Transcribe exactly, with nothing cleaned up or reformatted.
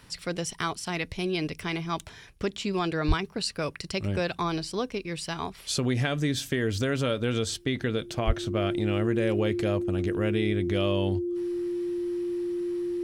for this outside opinion to kind of help put you under a microscope to take right. a good, honest look at yourself. So we have these fears. There's a there's a speaker that talks about, you know, every day I wake up and I get ready to go.